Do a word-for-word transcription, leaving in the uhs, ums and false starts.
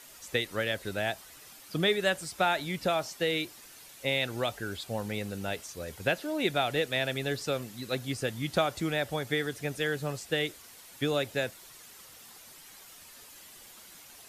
State right after that. So maybe that's a spot. Utah State and Rutgers for me in the night slate. But that's really about it, man. I mean, there's some, like you said, Utah two and a half point favorites against Arizona State. Feel like that